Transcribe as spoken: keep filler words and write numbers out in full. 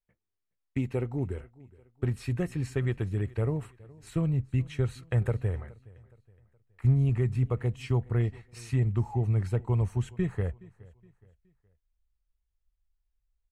Питер Губер, председатель совета директоров Sony Pictures Entertainment. Книга Дипака Чопры «Семь духовных законов успеха»